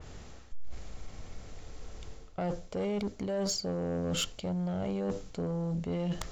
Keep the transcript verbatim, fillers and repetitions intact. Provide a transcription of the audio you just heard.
отель для золушки на ютубе